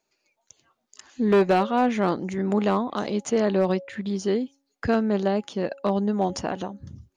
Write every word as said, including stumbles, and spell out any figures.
Le barrage du moulin a été alors utilisé comme lac ornemental.